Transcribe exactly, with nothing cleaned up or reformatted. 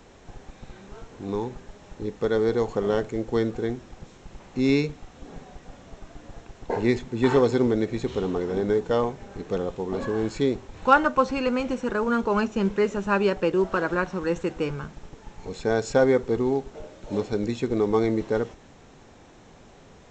¿no? Y para ver, ojalá que encuentren. Y, y, es, y eso va a ser un beneficio para Magdalena de Cao y para la población en sí. ¿Cuándo posiblemente se reúnan con esta empresa Savia Perú para hablar sobre este tema? O sea, Savia Perú nos han dicho que nos van a invitar